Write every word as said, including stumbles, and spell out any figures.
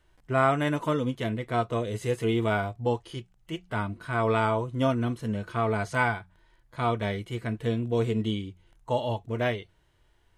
ลาวในนครหลวงวิจันทร์ได้กล่าวต่อ เอ เอส ที วี ว่าบ่คิดติดตามข่าวลาวย้อนนําเสนอข่าวลาซ่าข่าวใดที่คันถึงบ่เห็นดีก็ออกบ่ได้